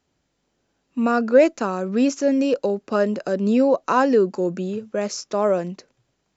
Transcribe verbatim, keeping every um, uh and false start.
Margretta recently opened a new Alu Gobi restaurant.